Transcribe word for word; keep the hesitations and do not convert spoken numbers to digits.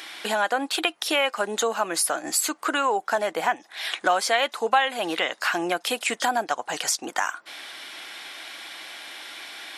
향하던 튀르키예 건조 화물선 스크루 오칸에 대한 러시아의 도발 행위를 강력히 규탄한다고 밝혔습니다.